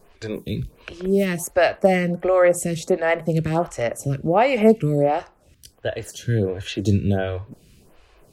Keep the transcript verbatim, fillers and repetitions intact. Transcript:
didn't we? Yes, but then Gloria says she didn't know anything about it. So, like, why are you here, Gloria? That is true, if she didn't know.